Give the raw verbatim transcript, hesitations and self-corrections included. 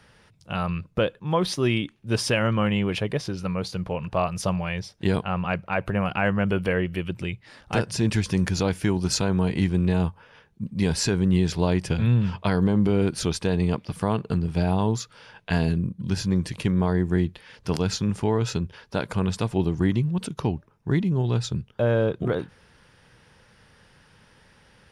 Um, but mostly the ceremony, which I guess is the most important part in some ways. Yeah. Um, I, I pretty much I remember very vividly. That's I, interesting because I feel the same way even now. You know, seven years later, mm. I remember sort of standing up the front and the vows and listening to Kim Murray read the lesson for us and that kind of stuff, or the reading. What's it called? Reading or lesson? Uh, re-